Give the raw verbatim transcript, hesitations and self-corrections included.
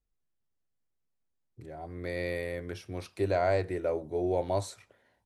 يا عم مش مشكلة، عادي لو جوه مصر.